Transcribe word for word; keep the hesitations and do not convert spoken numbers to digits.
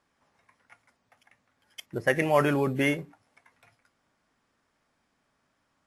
The second module would be